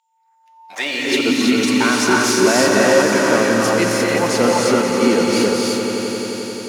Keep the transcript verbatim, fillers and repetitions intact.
These would have released acids, lead, and hydrocarbons in the course of some years.